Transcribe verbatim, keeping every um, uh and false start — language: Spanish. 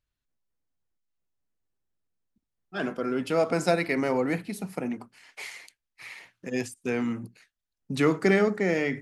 Bueno, pero el bicho va a pensar y que me volví esquizofrénico. Este, yo creo que